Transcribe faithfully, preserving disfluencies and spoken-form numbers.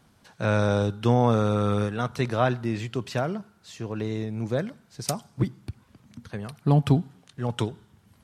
euh, dont euh, l'intégrale des Utopiales sur les nouvelles, c'est ça ? Oui. Très bien. Lanto. Lanto.